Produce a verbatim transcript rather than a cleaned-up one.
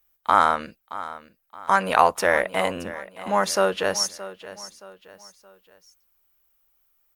um, um, on the altar, and more so just